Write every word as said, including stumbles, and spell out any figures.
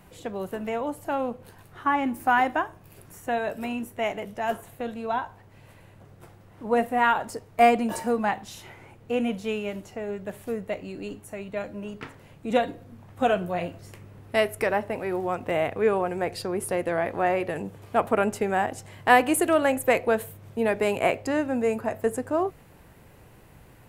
vegetables, and they're also high in fibre, so it means that it does fill you up without adding too much energy into the food that you eat, so you don't need, you don't put on weight. That's good. I think we all want that. We all want to make sure we stay the right weight and not put on too much. And I guess it all links back with, you know, being active and being quite physical.